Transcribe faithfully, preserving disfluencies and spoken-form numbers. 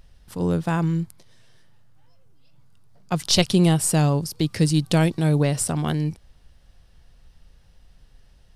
full of um of checking ourselves, because you don't know where someone